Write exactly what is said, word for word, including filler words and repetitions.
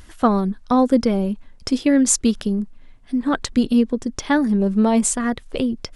Fawn all the day, to hear him speaking, and not to be able to tell him of my sad fate.